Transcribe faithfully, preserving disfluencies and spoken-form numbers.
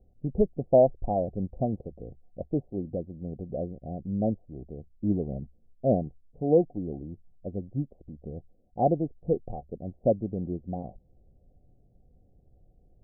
He took the false palate and tongue clicker, officially designated as an enunciator, Ularin, and, colloquially, as a geek speaker, out of his coat pocket and shoved it into his mouth.